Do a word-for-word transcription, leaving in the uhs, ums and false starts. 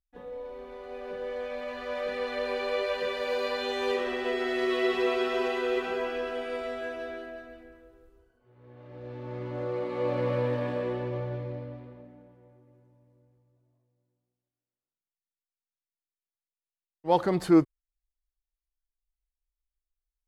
Welcome to